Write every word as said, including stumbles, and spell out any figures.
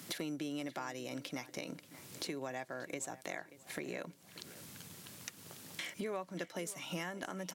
between being in a body and connecting to whatever is up there for you. You're welcome to place a hand on the